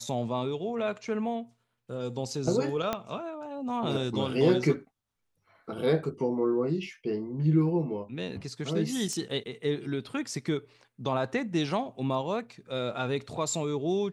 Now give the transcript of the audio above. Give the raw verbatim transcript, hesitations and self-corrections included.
cent vingt euros là actuellement, euh, dans ces Ah ouais? eaux-là. Ouais, ouais, non, Bah, euh, bah, dans, dans rien les que, rien que pour mon loyer, je paye mille euros, moi. Mais qu'est-ce que je Ah te oui, dis c'est- ici? Et, et- et le truc, c'est que dans la tête des gens au Maroc, euh, avec trois cents euros,